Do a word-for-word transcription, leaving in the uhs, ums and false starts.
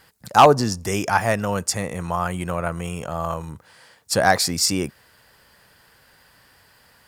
I would just date. I had no intent in mind, you know what I mean, um, to actually see it.